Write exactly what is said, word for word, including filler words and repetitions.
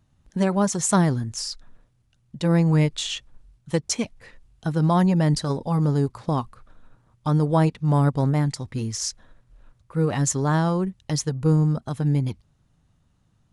There was a silence, during which the tick of the monumental ormolu clock on the white marble mantelpiece grew as loud as the boom of a minute.